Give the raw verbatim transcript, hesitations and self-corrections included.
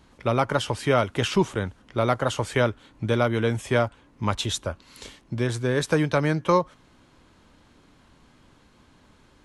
la lacra social, que sufren la lacra social de la violencia machista. Desde este ayuntamiento